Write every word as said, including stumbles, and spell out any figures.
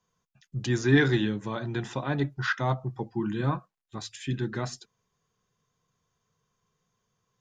Die Serie war in den Vereinigten Staaten populär, was viele Gast